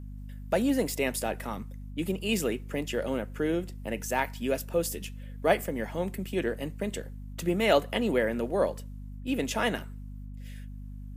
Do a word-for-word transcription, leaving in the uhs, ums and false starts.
By using Stamps dot com, you can easily print your own approved and exact U S postage right from your home computer and printer to be mailed anywhere in the world, even China.